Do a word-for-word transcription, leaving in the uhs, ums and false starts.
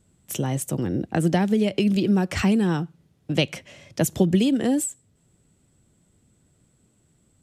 Leistungen. Also da will ja irgendwie immer keiner weg. Das Problem ist,